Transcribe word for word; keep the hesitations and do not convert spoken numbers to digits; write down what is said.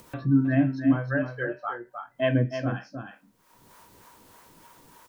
To do next, my Raspberry Pi, M S I.